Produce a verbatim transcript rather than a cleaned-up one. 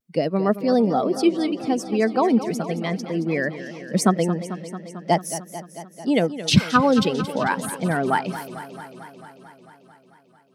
good when we're feeling low, it's usually because we are going through something mentally weird or something that's, you know, challenging for us in our life.